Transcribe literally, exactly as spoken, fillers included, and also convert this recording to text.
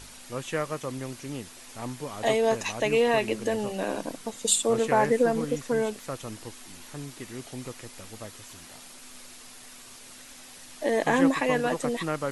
러시아가 점령 중인 남부 아조프의 마리우폴이 러시아의 수 이십사 전투기 한 기를 공격했다고 밝혔습니다. 러시아 국방부도 같은 날